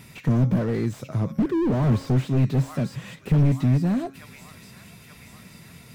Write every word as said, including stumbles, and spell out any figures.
strawberries. Uh, maybe you are socially distant. Can we do that?